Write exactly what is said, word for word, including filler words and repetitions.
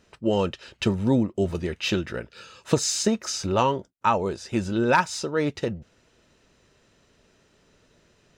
want to rule over their children. For six long hours, his lacerated